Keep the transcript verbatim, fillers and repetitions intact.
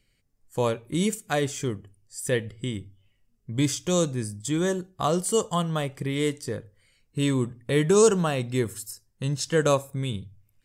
For if I should, said he, bestow this jewel also on my creature, he would adore my gifts instead of me,